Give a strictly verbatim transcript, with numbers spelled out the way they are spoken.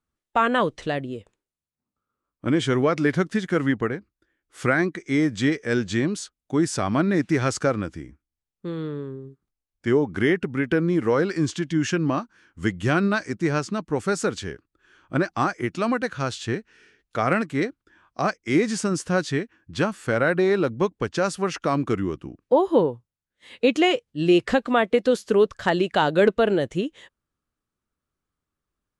પાના ઉથલાડીએ. અને શરૂઆત લેખકથી જ કરવી પડે. ફ્રેન્ક એ જે એલ જેમ્સ કોઈ સામાન્ય ઇતિહાસકાર નથી. તેઓ ગ્રેટ બ્રિટનની રોયલ ઇન્સ્ટિટ્યુશનમાં વિજ્ઞાનના ઇતિહાસના પ્રોફેસર છે. અને આ એટલા માટે ખાસ છે કારણ કે આ એ જ સંસ્થા છે જ્યાં ફેરાડેએ લગભગ પચાસ વર્ષ કામ કર્યું હતું. ઓહો, એટલે લેખક માટે તો સ્ત્રોત ખાલી કાગળ પર નથી,